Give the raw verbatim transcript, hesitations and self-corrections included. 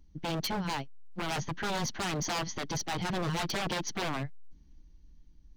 being too high, whereas the Prius Prime solves that despite having a high tailgate spoiler.